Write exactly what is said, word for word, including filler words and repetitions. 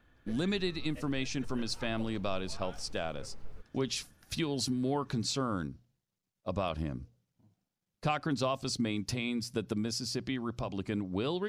limited information from his family about his health status, which fuels more concern about him. Cochran's office maintains that the Mississippi Republican will